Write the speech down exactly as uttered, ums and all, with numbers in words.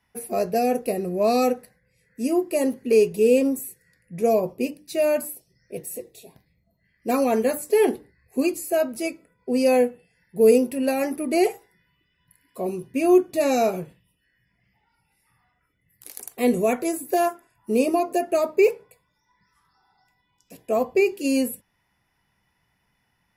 Father can work, you can play games, draw pictures, et cetera. Now understand which subject we are going to learn today? Computer. And what is the name of the topic? The topic is